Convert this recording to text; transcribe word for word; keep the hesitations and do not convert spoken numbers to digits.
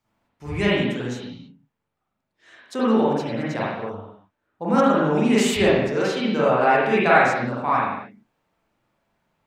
不愿意遵行。正如我们前面讲过的，我们很容易选择性的来对待神的话语，